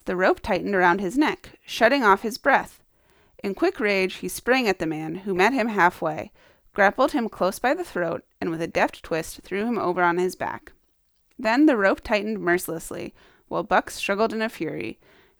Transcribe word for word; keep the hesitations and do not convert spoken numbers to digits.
The rope tightened around his neck, shutting off his breath. In quick rage, he sprang at the man, who met him halfway, grappled him close by the throat, and with a deft twist threw him over on his back. Then the rope tightened mercilessly, while Buck struggled in a fury.